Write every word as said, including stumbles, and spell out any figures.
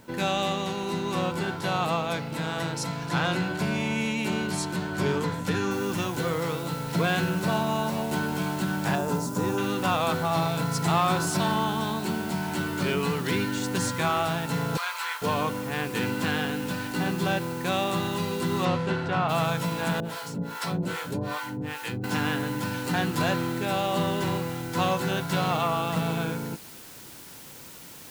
Go of the darkness and peace will fill the world when love has filled our hearts. Our song will reach the sky when we walk hand in hand and let go of the darkness. When we walk hand in hand and let go of the dark.